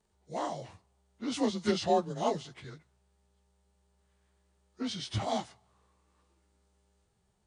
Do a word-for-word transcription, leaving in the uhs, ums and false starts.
wow, this wasn't this hard when I was a kid. This is tough.